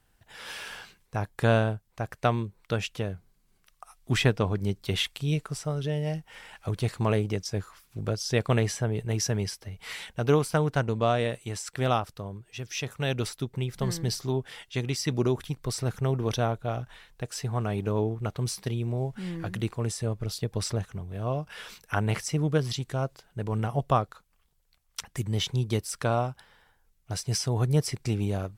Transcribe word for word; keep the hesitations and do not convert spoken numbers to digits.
tak, tak tam to ještě už je to hodně těžký, jako samozřejmě, a u těch malých dětech vůbec jako nejsem, nejsem jistý. Na druhou stranu ta doba je, je skvělá v tom, že všechno je dostupný v tom hmm. smyslu, že když si budou chtít poslechnout Dvořáka, tak si ho najdou na tom streamu hmm. a kdykoliv si ho prostě poslechnou. Jo? A nechci vůbec říkat, nebo naopak, ty dnešní děcka vlastně jsou hodně citlivý a